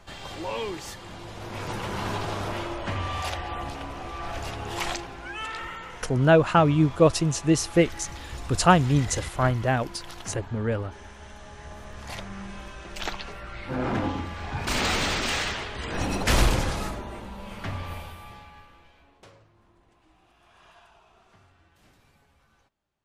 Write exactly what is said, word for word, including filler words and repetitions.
Close. I'll know how you got into this fix, but I mean to find out, said Marilla.